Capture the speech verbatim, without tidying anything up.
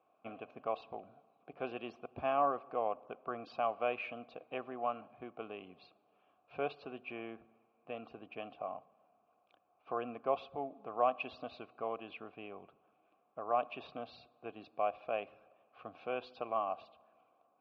of the gospel, because it is the power of God that brings salvation to everyone who believes, first to the Jew, then to the Gentile. For in the gospel the righteousness of God is revealed, a righteousness that is by faith from first to last,